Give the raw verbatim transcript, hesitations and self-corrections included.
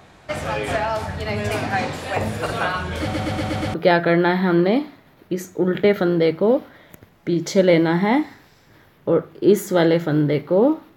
तो क्या करना है, हमने इस उल्टे फंदे को पीछे लेना है और इस वाले फंदे को